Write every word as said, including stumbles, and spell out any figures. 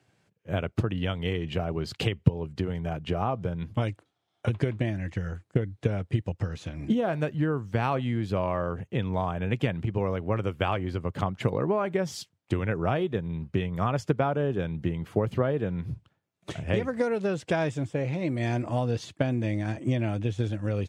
at a pretty young age, I was capable of doing that job. And like a good manager, good uh, people person. Yeah, and that your values are in line. And again, people are like, what are the values of a comptroller? Well, I guess doing it right and being honest about it and being forthright. And uh, hey. You ever go to those guys and say, hey, man, all this spending, I, you know, this isn't really